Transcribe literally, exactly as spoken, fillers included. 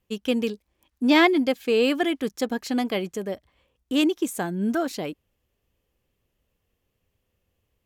വീക്കെൻഡിൽ ഞാൻ എൻറെ ഫേവറിറ്റ് ഉച്ചഭക്ഷണം കഴിച്ചത് എനിക്ക് സന്തോഷായി.